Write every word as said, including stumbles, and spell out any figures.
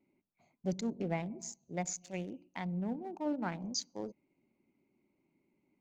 The two events, less trade and no more gold mines, forced